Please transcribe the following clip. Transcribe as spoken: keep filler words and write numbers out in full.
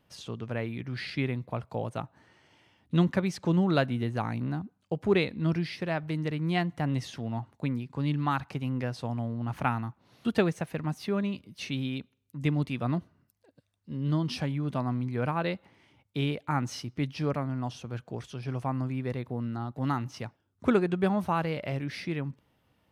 adesso dovrei riuscire in qualcosa. Non capisco nulla di design, oppure non riuscirei a vendere niente a nessuno, quindi con il marketing sono una frana. Tutte queste affermazioni ci demotivano, non ci aiutano a migliorare e anzi peggiorano il nostro percorso, ce lo fanno vivere con, con ansia. Quello che dobbiamo fare è riuscire un